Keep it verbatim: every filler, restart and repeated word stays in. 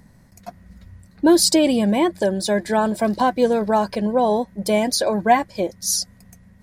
Most stadium anthems are drawn from popular rock and roll, dance or rap hits.